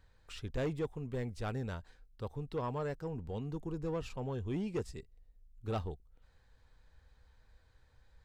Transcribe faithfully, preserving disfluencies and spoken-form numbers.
সেটাই যখন ব্যাঙ্ক জানে না, তখন তো আমার অ্যাকাউন্ট বন্ধ করে দেওয়ার সময় হয়েই গেছে। গ্রাহক